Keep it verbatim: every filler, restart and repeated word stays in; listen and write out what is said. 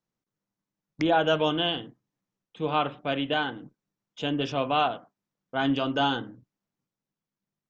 بیادبانه، تو حرف پریدن، چندش آور، رنجاندن